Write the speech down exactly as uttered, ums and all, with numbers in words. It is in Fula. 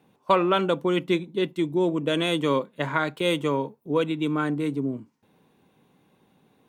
hollande politique ƴetti goobu danejo e haakejo waɗiɗi mandeji mum